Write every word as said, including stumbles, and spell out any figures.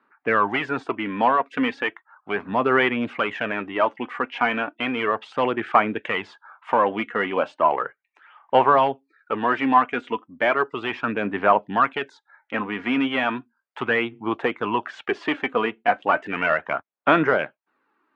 There are reasons to be more optimistic, with moderating inflation and the outlook for China and Europe solidifying the case for a weaker U S dollar. Overall, emerging markets look better positioned than developed markets, and within E M, today we'll take a look specifically at Latin America. Andre.